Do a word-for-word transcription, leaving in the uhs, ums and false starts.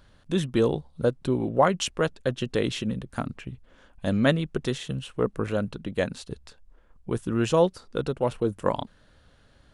This bill led to widespread agitation in the country, and many petitions were presented against it, with the result that it was withdrawn.